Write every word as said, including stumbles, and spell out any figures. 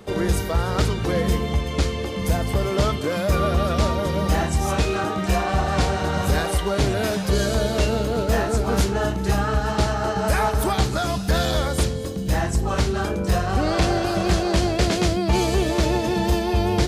always finds a way. That's what love does. That's what love does. That's what love does. That's what love does. That's what love does. That's what love does.